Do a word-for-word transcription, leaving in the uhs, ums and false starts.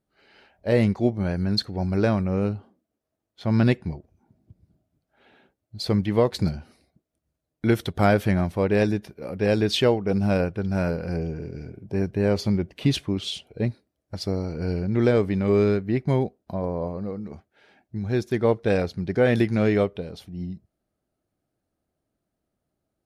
er i en gruppe af mennesker, hvor man laver noget, som man ikke må. Som de voksne løfter pegefingeren for, det er lidt, og det er lidt sjovt, den her, den her øh, det, det er jo sådan lidt kispus, ikke? Altså, øh, nu laver vi noget, vi ikke må, og nu, nu, vi må helst ikke opdage os, men det gør egentlig ikke noget, I opdager os, fordi